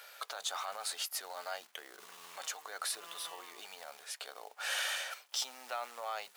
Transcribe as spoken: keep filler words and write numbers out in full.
たちは話す必要がないという、まあ、直訳するとそういう意味なんですけど、禁断の愛